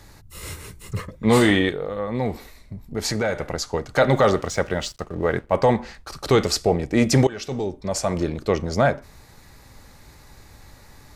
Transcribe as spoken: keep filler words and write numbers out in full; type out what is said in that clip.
Ну и, ну, всегда это происходит. Ну, каждый про себя примерно что-то такое говорит. Потом, кто это вспомнит? И тем более, что было на самом деле, никто же не знает.